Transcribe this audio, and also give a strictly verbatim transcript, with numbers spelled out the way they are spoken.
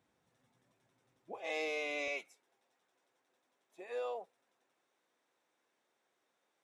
Wait till